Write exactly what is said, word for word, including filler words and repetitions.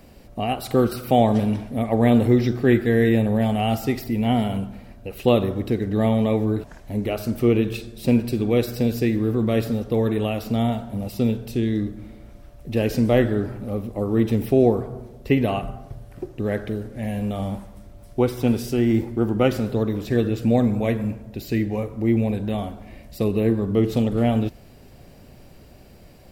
uh, outskirts of Farming, uh, around the Hoosier Creek area and around I sixty-nine that flooded. We took a drone over and got some footage, sent it to the West Tennessee River Basin Authority last night, and I sent it to Jason Baker of our Region four T DOT director, and uh, West Tennessee River Basin Authority was here this morning waiting to see what we wanted done. So they were boots on the ground.